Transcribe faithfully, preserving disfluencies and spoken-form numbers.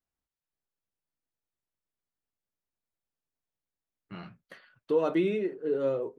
हम्म। तो अभी अ,